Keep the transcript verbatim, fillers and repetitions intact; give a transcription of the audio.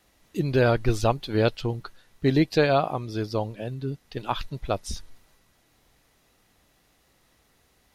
In der Gesamtwertung belegte er am Saisonende den achten Platz.